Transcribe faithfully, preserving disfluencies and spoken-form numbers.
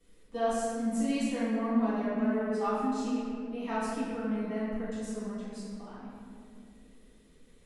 Thus, in cities during warm weather, butter is often cheap. A housekeeper may then purchase a winter supply.